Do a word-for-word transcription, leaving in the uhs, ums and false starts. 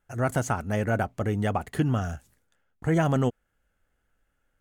รัฐศาสตร์ในระดับปริญญาบัตรขึ้นมาพระยามโน